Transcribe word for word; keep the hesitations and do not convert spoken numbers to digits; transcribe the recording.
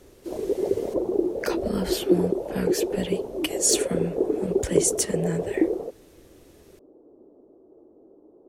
A couple of small bugs, but it gets from one place to another.